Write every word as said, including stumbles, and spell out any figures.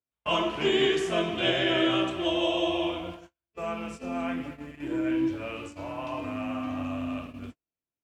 On Christendale at morn, then sang the angels all.